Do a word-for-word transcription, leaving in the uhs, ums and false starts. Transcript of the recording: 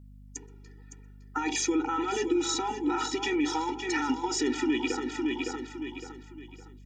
عکس‌العمل دوستام وقتی که میخوام تنها سلفی بگیرم.